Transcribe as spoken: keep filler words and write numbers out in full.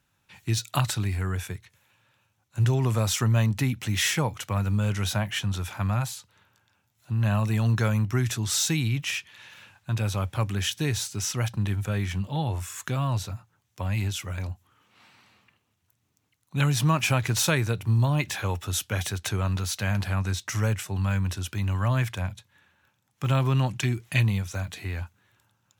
is utterly horrific, and all of us remain deeply shocked by the murderous actions of Hamas, and now the ongoing brutal siege, and as I publish this, the threatened invasion of Gaza by Israel. There is much I could say that might help us better to understand how this dreadful moment has been arrived at, but I will not do any of that here.